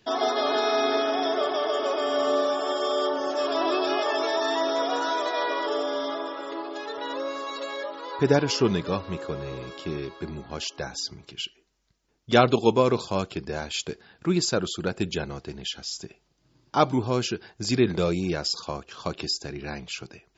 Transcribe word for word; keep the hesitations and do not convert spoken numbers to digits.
پدرش رو نگاه میکنه که به موهاش دست میکشه. گرد و غبار و خاک دشت روی سر و صورت جناده نشسته. ابروهاش زیر لایه‌ای از خاک خاکستری رنگ شده.